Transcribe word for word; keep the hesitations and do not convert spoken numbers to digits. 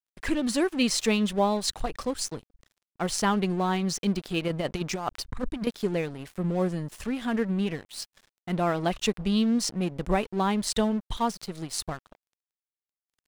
I could observe these strange walls quite closely. Our sounding lines indicated that they dropped perpendicularly for more than three hundred meters, and our electric beams made the bright limestone positively sparkle.